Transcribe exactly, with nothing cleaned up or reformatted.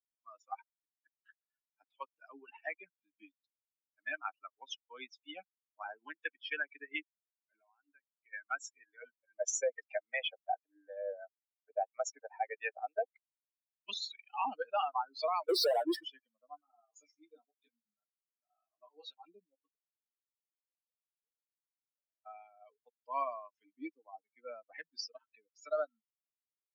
آه صح، هتحط أول حاجة البيض، تمام، هتلغوصه كويس فيها، وع- وأنت بتشيلها كده إيه، لو عندك مسك اللي هو المساك الكماشة بتاعت ال بتاعت مسكة الحاجة ديت عندك. بص اه لا مع بصراحه بص ما عنديش مشاكل، ما دام انا اساس جديد انا ممكن الغوص يا معلم واخد آه، واحطها في البيت، وبعد كده بحب الصراحه كده، بس انا